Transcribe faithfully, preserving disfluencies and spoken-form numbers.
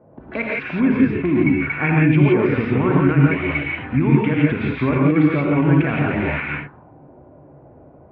Exquisite food and enjoy a sublime nightlife. You'll get to strut your stuff on the catwalk.